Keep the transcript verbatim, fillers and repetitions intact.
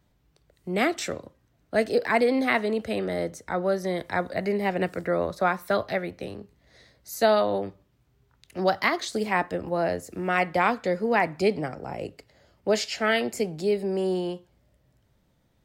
natural. Like, it, I didn't have any pain meds. I wasn't, I, I didn't have an epidural. So I felt everything. So what actually happened was my doctor, who I did not like, was trying to give me